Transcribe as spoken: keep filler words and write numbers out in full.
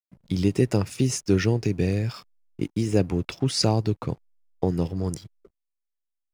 Il était un fils de Jean d'Hébert et Isabeau Troussart de Caen, en Normandie.